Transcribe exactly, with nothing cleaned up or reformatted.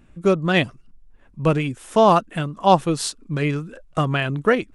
good man, but he thought an office made a man great.